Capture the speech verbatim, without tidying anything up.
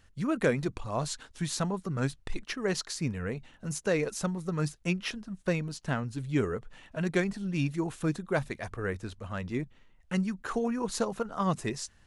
You are going to pass through some of the most picturesque scenery and stay at some of the most ancient and famous towns of Europe, and are going to leave your photographic apparatus behind you, and you call yourself an artist?